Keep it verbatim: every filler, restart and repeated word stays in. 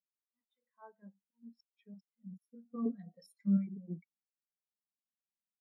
Magic Haga first chose to encircle and destroy the Imperium.